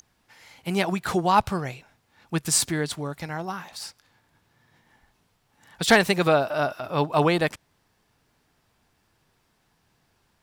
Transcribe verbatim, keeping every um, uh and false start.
And yet we cooperate with the Spirit's work in our lives. I was trying to think of a, a, a, a way to